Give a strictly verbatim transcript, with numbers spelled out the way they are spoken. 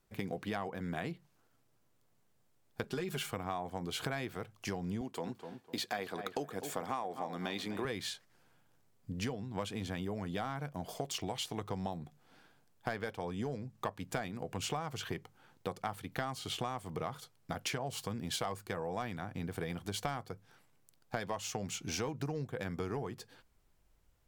op jou en mij? Het levensverhaal van de schrijver, John Newton, is eigenlijk ook het verhaal van Amazing Grace. John was in zijn jonge jaren een godslastelijke man. Hij werd al jong kapitein op een slavenschip dat Afrikaanse slaven bracht naar Charleston in South Carolina in de Verenigde Staten. Hij was soms zo dronken en berooid